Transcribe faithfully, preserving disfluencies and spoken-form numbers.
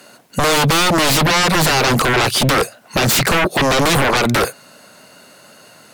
नैबे नैजिबा रोजा रांखौ लाखिदो, मानसिखौ अननानै हगारदो।